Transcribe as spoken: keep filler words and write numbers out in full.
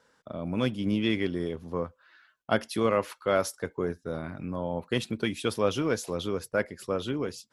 Многие не верили в актеров, в каст какой-то, но в конечном итоге все сложилось, сложилось так, как сложилось.